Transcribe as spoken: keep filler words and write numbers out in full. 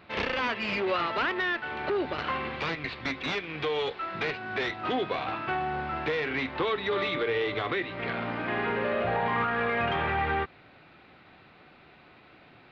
Radio Habana, Cuba. Transmitiendo desde Cuba, territorio libre en América.